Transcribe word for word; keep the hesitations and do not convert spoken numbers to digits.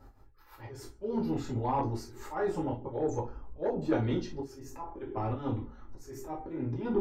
responde um simulado, você faz uma prova, obviamente você está preparando, você está aprendendo